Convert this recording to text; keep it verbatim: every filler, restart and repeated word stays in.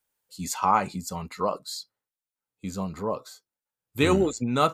He's high. He's on drugs. He's on drugs. There mm. was nothing